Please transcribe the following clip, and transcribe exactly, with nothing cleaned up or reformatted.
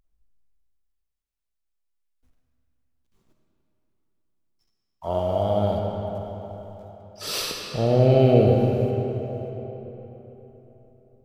아, 어,